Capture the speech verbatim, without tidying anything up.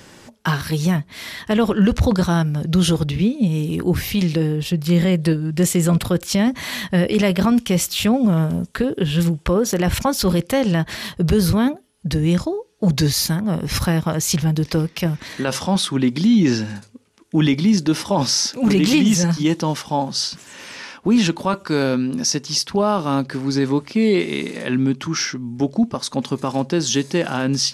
à rien. Alors, le programme d'aujourd'hui, et au fil, je dirais, de, de ces entretiens, euh, est la grande question euh, que je vous pose. La France aurait-elle besoin de héros ou de saints, euh, frère Sylvain de Tocq? La France ou l'Église, ou l'Église de France, ou, ou l'Église qui est en France. Oui, je crois que cette histoire hein, que vous évoquez, elle me touche beaucoup parce qu'entre parenthèses, j'étais à Annecy